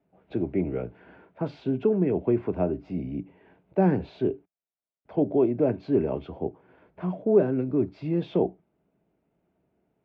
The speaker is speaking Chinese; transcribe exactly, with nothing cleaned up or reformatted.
这个病人他始终没有恢复他的记忆，但是透过一段治疗之后，他忽然能够接受